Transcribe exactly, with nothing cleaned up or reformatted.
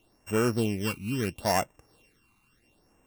verbal what you were taught